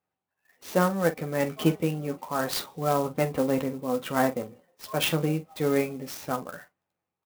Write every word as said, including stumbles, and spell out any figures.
Some recommend keeping new cars well ventilated while driving, especially during the summer.